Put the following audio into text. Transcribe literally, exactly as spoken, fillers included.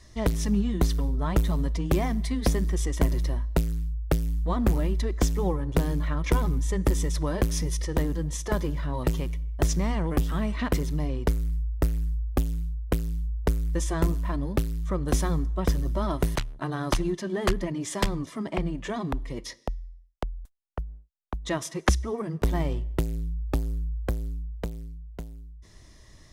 Add some useful light on the D M two synthesis editor. One way to explore and learn how drum synthesis works is to load and study how a kick, a snare or a hi-hat is made. The sound panel, from the sound button above, allows you to load any sound from any drum kit. Just explore and play.